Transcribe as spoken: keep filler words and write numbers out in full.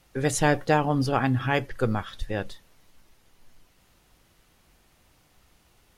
Weshalb darum so ein Hype gemacht wird.